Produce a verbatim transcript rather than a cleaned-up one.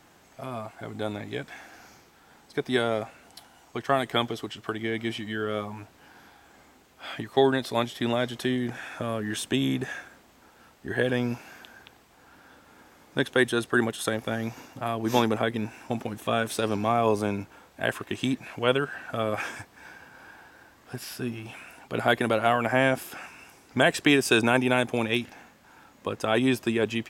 Uh, haven't done that yet. It's got the uh, electronic compass, which is pretty good. It gives you your um, your coordinates, longitude, latitude, uh, your speed, your heading. Next page does pretty much the same thing. Uh, we've only been hiking one point five seven miles in Africa heat weather. Uh, let's see, been hiking about an hour and a half. Max speed it says ninety-nine point eight, but I used the uh, G P